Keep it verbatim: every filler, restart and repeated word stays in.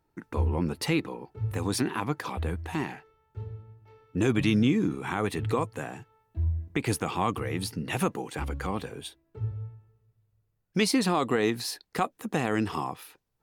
bowl on the table, there was an avocado pear. Nobody knew how it had got there, because the Hargreaves never bought avocados. Missus Hargreaves cut the pear in half,